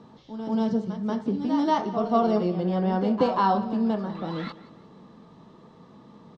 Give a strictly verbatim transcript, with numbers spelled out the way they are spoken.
Uno de ellos es Maxi Spínola y por favor de bienvenida nuevamente a Agustín Bernasconi.